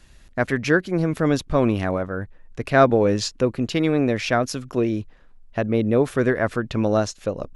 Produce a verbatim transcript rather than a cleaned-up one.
After jerking him from his pony, however, the cowboys, though continuing their shouts of glee, had made no further effort to molest Philip.